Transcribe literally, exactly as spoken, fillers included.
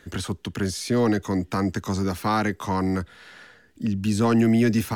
sempre sotto pressione, con tante cose da fare, con il bisogno mio di